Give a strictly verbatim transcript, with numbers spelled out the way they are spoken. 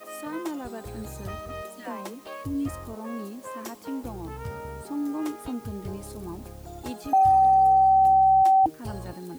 싸말라밭 ओनसोल जाय पुलिस खरंनि साहाथिं दङ। संगम सोमखोन्दोनि समाव इथि खालामजादोंमोन।